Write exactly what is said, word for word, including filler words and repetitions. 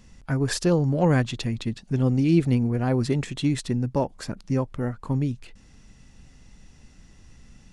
I was still more agitated than on the evening when I was introduced in the box at the Opéra Comique.